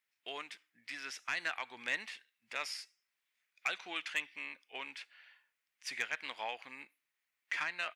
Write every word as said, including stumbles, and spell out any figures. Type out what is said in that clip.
Und dieses eine Argument, dass Alkohol trinken und Zigaretten rauchen keine